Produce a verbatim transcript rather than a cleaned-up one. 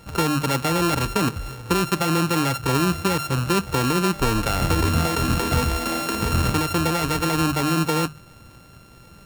contratada en la región, principalmente en las provincias de Toledo y Cuenca. Una centenar ya que el Ayuntamiento de